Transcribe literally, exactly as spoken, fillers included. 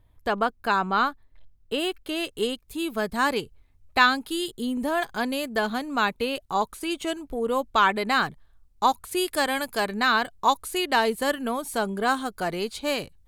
તબક્કામાં, એક કે એકથી વધારે ટાંકી ઇંધણ અને દહન માટે ઓક્સિજન પૂરો પાડનાર ઓક્સિકરણ કરનાર ઓક્સિડાઇઝરનો સંગ્રહ કરે છે.